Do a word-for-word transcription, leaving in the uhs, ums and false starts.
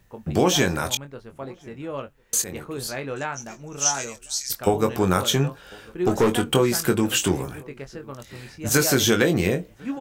Божия начин с Бога по начин, по който Той иска да общуваме. За съжаление,